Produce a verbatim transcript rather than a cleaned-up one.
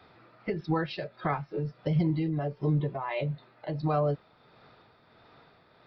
His worship crosses the Hindu-Muslim divide, as well as